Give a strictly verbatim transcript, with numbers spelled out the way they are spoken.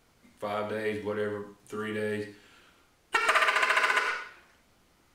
five days, whatever, three days.